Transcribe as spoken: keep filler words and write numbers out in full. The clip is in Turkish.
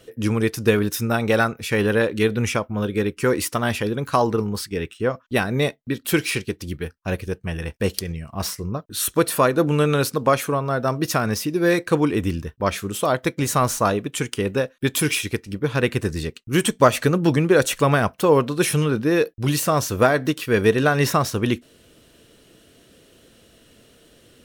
Cumhuriyeti Devleti'nden gelen şeylere geri dönüş yapmaları gerekiyor. İstenen şeylerin kaldırılması gerekiyor. Yani bir Türk şirketi gibi hareket etmeleri bekleniyor aslında. Spotify'da bunların arasında başvuranlardan bir tanesiydi ve kabul edildi başvurusu. Artık lisans sahibi Türkiye'de bir Türk şirketi gibi hareket edecek. Rütük Başkanı bugün bir açıklama yaptı. Orada da şunu dedi: bu lisansı verdik ve verilen lisansla birlikte